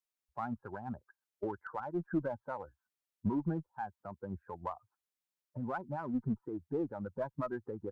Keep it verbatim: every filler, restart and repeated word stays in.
Fine Ceramics, or tried and true bestsellers, Movement has something she'll love. And right now you can save big on the best Mother's Day gift